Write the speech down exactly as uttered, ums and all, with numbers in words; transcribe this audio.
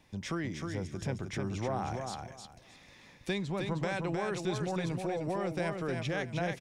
the trees, trees as the temperatures, the temperatures rise. rise. Things went Things from bad went to worse this morning in Fort Worth after a jackknife